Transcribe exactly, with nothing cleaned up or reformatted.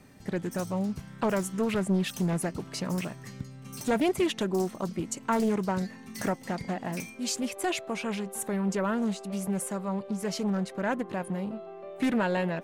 kredytową oraz duże zniżki na zakup książek. Dla więcej szczegółów odwiedź aliorbank kropka p l. Jeśli chcesz poszerzyć swoją działalność biznesową i zasięgnąć porady prawnej, firma Lenar